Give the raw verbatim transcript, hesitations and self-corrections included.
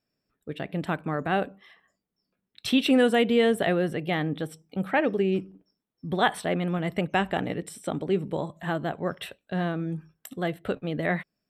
which I can talk more about. Teaching those ideas, I was, again, just incredibly blessed. I mean, when I think back on it, it's just unbelievable how that worked. Um, life put me there.